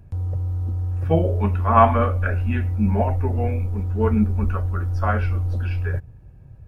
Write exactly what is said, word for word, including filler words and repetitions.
Vaux und Rame erhielten Morddrohungen und wurden unter Polizeischutz gestellt.